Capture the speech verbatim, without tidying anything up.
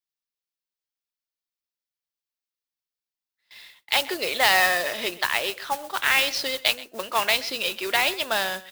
An cứ nghĩ là hiện tại không có ai suy đang vẫn còn đang suy nghĩ kiểu đấy, nhưng mà